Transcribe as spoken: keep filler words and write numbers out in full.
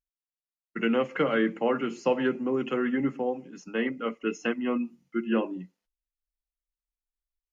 Budynovka, a part of Soviet military uniform, is named after Semyon Budyonny.